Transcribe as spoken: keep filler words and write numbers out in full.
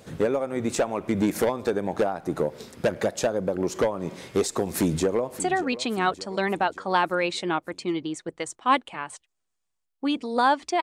E allora noi diciamo al P D Fronte Democratico per cacciare Berlusconi e sconfiggerlo. Consider reaching out to learn about collaboration opportunities with this podcast. We'd love to